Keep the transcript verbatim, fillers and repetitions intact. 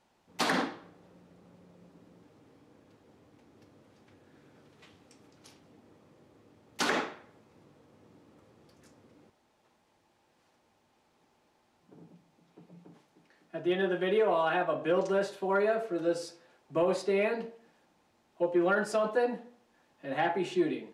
At the end of the video, I'll have a build list for you for this bow stand. Hope you learned something, and happy shooting.